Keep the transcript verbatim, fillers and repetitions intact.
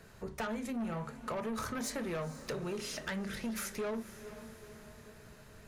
O dau finiog goruwch naturiol, dywyll, anghrifftio